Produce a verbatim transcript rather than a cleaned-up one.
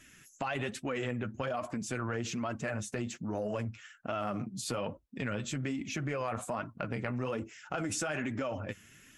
fight its way into playoff consideration. Montana State's rolling. Um, so, you know, it should be, should be a lot of fun. I think I'm really, I'm excited to go.